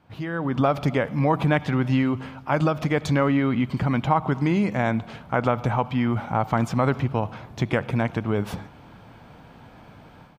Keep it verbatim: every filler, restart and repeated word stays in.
here. We'd love to get more connected with you. I'd love to get to know you. You can come and talk with me, and I'd love to help you uh, find some other people to get connected with.